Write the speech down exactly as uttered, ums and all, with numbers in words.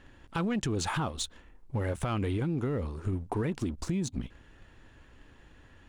I went to his house, where I found a young girl who greatly pleased me.